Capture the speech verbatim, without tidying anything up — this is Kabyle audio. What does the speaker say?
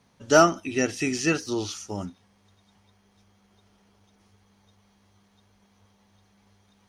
Tɛedda gar Tegzirt d Uẓeffun.